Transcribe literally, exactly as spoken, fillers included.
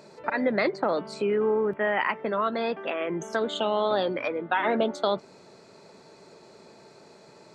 fundamental to the economic and social and, and environmental